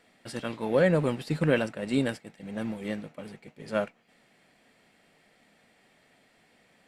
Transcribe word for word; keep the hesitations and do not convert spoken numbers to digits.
hacer algo bueno. Por ejemplo, dijo lo de las gallinas que terminan muriendo, parece que pesar.